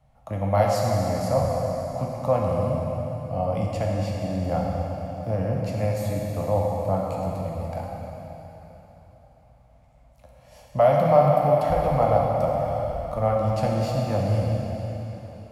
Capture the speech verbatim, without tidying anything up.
그리고 말씀을 위해서 굳건히 어, 이천이십일 년을 지낼 수 있도록 또한 기도드립니다. 말도 많고 탈도 많았던 그런 이천이십 년이